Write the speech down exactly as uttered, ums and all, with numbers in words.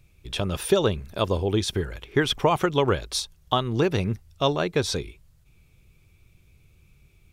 On the filling of the Holy Spirit. Here's Crawford Loritz on Living a Legacy.